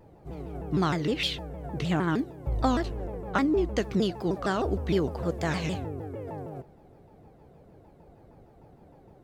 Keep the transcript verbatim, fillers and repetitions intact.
मालिश, ध्यान और अन्य तकनीकों का उपयोग होता है।